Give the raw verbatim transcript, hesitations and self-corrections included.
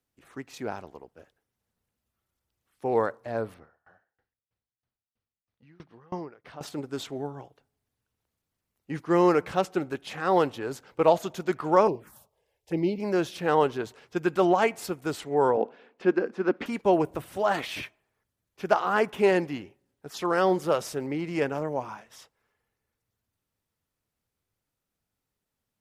It freaks you out a little bit. Forever. You've grown accustomed to this world. You've grown accustomed to the challenges, but also to the growth, to meeting those challenges, to the delights of this world, to the, to the people with the flesh, to the eye candy that surrounds us in media and otherwise.